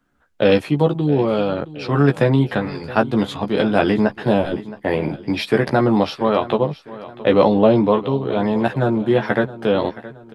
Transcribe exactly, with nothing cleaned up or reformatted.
آه، في برضو آه، شغل تاني كان حد من صحابي قال لي عليه ان احنا يعني نشترك نعمل مشروع يعتبر هيبقى اونلاين برضو، يعني ان احنا نبيع حاجات